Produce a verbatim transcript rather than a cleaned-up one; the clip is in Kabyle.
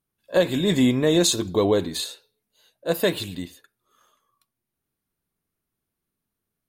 Agellid yenna-as deg wawal-is: A tagellidt!